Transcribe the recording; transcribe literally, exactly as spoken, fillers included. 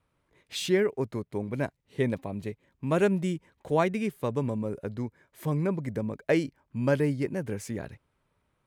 Share auto ꯇꯣꯡꯕꯅ ꯍꯦꯟꯅ ꯄꯥꯝꯖꯩ ꯃꯔꯝꯗꯤ ꯈ꯭ꯋꯥꯏꯗꯒꯤ ꯐꯕ ꯃꯃꯜ ꯑꯗꯨ ꯐꯪꯅꯕꯒꯤꯗꯃꯛ ꯑꯩ ꯃꯔꯩ ꯌꯦꯠꯅꯗ꯭ꯔꯁꯨ ꯌꯥꯔꯦ꯫